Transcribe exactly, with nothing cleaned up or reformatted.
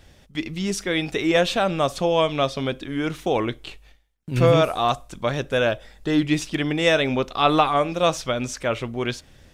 vi, vi ska ju inte erkänna samerna som ett urfolk. För mm. att, vad heter det, det är ju diskriminering mot alla andra svenskar som bor i